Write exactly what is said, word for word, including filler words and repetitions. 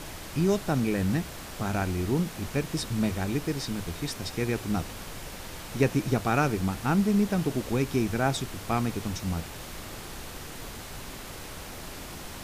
ή όταν λένε παραλυρούν υπέρ της μεγαλύτερης συμμετοχής στα σχέδια του ΝΑΤΟ. Γιατί, για παράδειγμα, αν δεν ήταν το ΚΚΕ και η δράση του ΠΑΜΕ και των Σωμάτων,